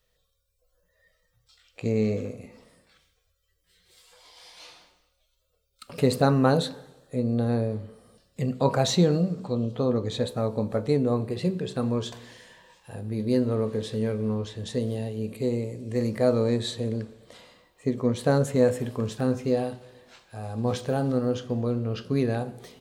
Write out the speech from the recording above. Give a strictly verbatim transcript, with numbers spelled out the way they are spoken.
que, que están más en, uh, en ocasión con todo lo que se ha estado compartiendo, aunque siempre estamos uh, viviendo lo que el Señor nos enseña, y qué delicado es el circunstancia a circunstancia, uh, mostrándonos cómo Él nos cuida